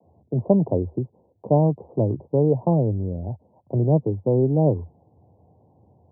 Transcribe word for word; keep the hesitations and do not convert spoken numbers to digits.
In some cases, clouds float very high in the air, and in others very low.